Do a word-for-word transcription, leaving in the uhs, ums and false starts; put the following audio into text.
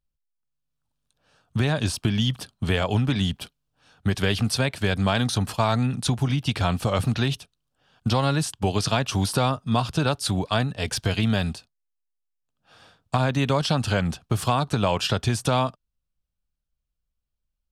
Wer ist beliebt, wer unbeliebt? Mit welchem Zweck werden Meinungsumfragen zu Politikern veröffentlicht? Journalist Boris Reitschuster machte dazu ein Experiment. A R D Deutschland Trend befragte laut Statista